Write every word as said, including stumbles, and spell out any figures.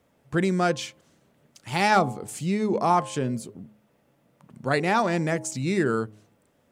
pretty much have few options right now and next year